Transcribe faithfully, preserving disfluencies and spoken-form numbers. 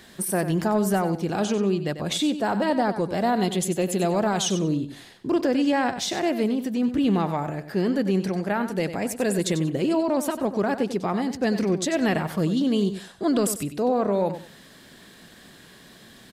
Însă, din cauza utilajului depășit, abia de a acoperea necesitățile orașului, brutăria și-a revenit din primăvară, când, dintr-un grant de paisprezece mii de euro, s-a procurat echipament pentru cernerea făinii, un dospitor, o